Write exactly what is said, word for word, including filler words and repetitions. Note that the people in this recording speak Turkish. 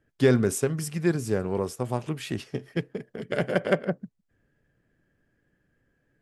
Gelmezsen biz gideriz yani. Orası da farklı bir şey.